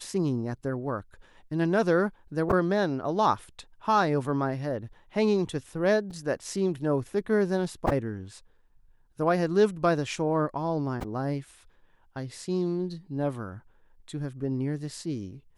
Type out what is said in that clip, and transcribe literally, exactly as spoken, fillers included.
singing at their work. In another there were men aloft, high over my head, hanging to threads that seemed no thicker than a spider's. Though I had lived by the shore all my life, I seemed never to have been near the sea.